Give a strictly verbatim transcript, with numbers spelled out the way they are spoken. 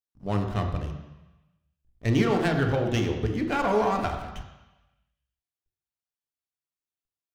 one company. And you don't have your whole deal, but you got a lot of it.